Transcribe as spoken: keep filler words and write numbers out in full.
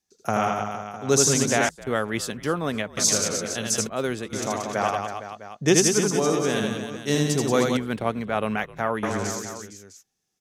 uh, listening back to our recent journaling episodes and some others that you talked about, this is woven into what you've been talking about on Mac Power Users